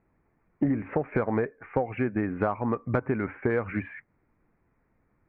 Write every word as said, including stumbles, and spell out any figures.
Il s'enfermait, forgeait des armes, battait le fer jusqu'à